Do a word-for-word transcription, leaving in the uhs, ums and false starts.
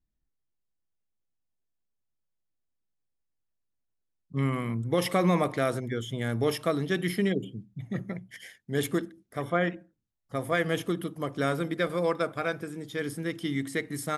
Hmm, boş kalmamak lazım diyorsun yani. Boş kalınca düşünüyorsun. Meşgul kafayı kafayı meşgul tutmak lazım. Bir defa orada parantezin içerisindeki yüksek lisans